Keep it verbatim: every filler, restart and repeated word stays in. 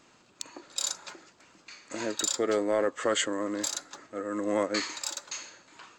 I have to put a lot of pressure on it. I don't know why.